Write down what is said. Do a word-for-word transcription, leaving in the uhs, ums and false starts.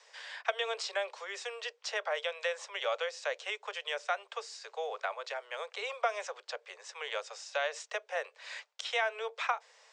한 명은 지난 구일 숨지채 발견된 스물여덟 살 케이코 주니어 산토스고 나머지 한 명은 게임방에서 붙잡힌 스물여섯 살 스테펜 키아누 파